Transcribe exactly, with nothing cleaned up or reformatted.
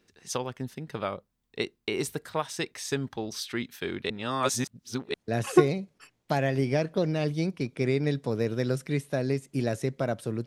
It's all I can think about. It, it is the classic simple street food. La C para ligar con alguien que cree en el poder de los cristales y la C para absolutamente